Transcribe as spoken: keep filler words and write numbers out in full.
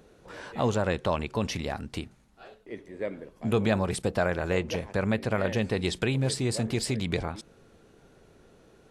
a usare toni concilianti. Dobbiamo rispettare la legge, permettere alla gente di esprimersi e sentirsi libera.